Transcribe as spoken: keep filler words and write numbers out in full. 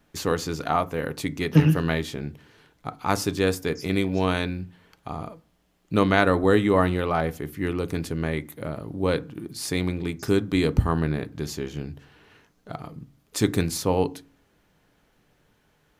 resources out there to get mm-hmm. information. I suggest that anyone, uh, no matter where you are in your life, if you're looking to make uh, what seemingly could be a permanent decision, um, to consult